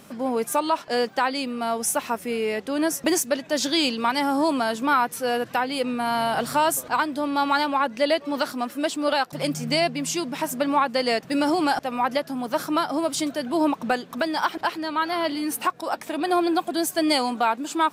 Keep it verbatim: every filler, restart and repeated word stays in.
ويتصلح التعليم والصحة في تونس. بالنسبة للتشغيل معناها هما جماعة التعليم الخاص عندهم معناها معدلات مضخمة، ما فماش مراقب. الانتداب يمشيوا بحسب المعدلات، بما هما معدلاتهم مضخمة هما باش ينتدبوهم قبل قبلنا احنا احنا معناها اللي نستحقوا أكثر منهم نقعدوا نستناو من بعد، مش معقول.